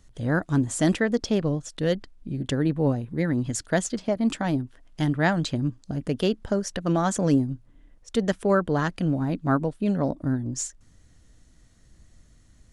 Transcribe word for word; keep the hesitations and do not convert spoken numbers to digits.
There on the center of the table stood You Dirty Boy, rearing his crested head in triumph, and round him, like the gate-post of a mausoleum, stood the four black and white marble funeral urns.